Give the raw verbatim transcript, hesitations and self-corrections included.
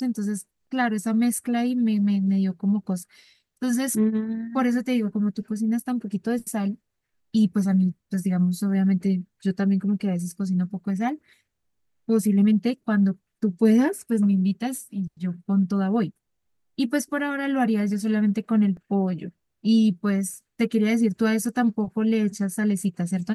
Entonces, claro, esa mezcla ahí me, me, me dio como cosa. Entonces, por Mm, eso te digo, como tú cocinas tan poquito de sal, y pues a mí, pues digamos, obviamente, yo también como que a veces cocino poco de sal, posiblemente cuando tú puedas, pues me invitas y yo con toda voy. Y pues por ahora lo haría yo solamente con el pollo. Y pues te quería decir, tú a eso tampoco le echas salecita, ¿cierto?